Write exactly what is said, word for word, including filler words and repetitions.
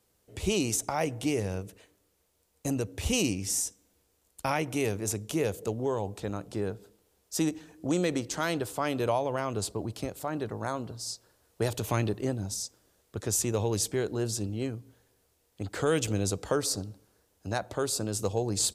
Peace I give, and the peace I give is a gift the world cannot give. See, we may be trying to find it all around us, but we can't find it around us. We have to find it in us because, see, the Holy Spirit lives in you. Encouragement is a person, and that person is the Holy Spirit.